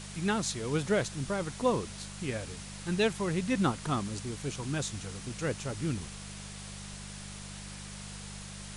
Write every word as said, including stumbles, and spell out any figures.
Ignacio was dressed in private clothes, he added, and therefore he did not come as the official messenger of the dread tribunal.